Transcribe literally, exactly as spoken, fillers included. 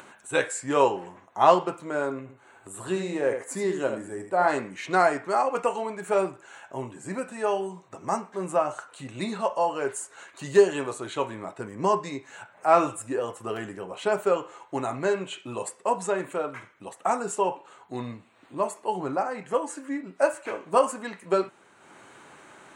sechs Jahre arbeitet man, Zriek, Zirem, Zeitain, Schneit, man arbeitet auch um in die Feld. Und die siebente Jahr, da meint man sagt, ki liha oretz, ki yerim, was ich habe, im Atem Modi, als geehrt der Heiliger Beschäfer, und ein Mensch lässt ab sein Feld, lässt alles ab, und lässt auch mal leid, wer sie will, Efker, wer sie will,